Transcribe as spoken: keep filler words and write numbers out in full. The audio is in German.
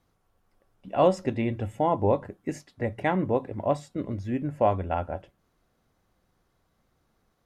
Die ausgedehnte Vorburg ist der Kernburg im Osten und Süden vorgelagert.